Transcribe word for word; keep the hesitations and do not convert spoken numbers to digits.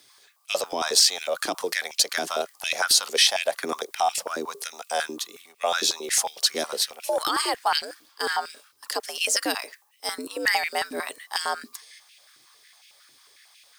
Otherwise, you know, a couple getting together, they have sort of a shared economic pathway with them, and you rise and you fall together, sort of thing. Well, I had one um, a couple of years ago, and you may remember it. Um,